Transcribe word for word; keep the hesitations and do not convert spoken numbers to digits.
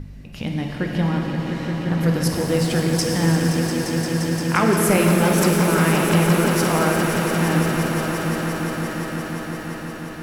in the curriculum for the school district. Um, I would say most of my efforts are um,